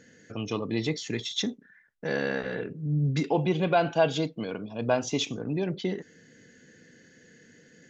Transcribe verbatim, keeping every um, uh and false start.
yardımcı olabilecek süreç için. Ee, bir, o birini ben tercih etmiyorum. Yani ben seçmiyorum. Diyorum ki